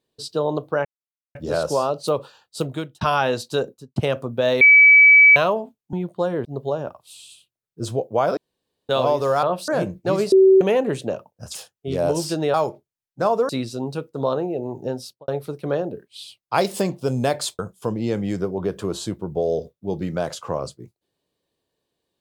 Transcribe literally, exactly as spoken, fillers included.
still in the practice yes. squad. So some good ties to, to Tampa Bay. Now, new players in the playoffs. Is Wiley? No, oh, they're out. No, he's, he's Commanders now. That's he yes. moved in the out. No, they're season took the money and, and is playing for the Commanders. I think the next from E M U that will get to a Super Bowl will be Max Crosby.